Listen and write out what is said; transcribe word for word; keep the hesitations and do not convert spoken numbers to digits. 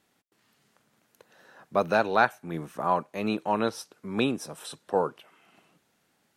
But that left me without any honest means of support.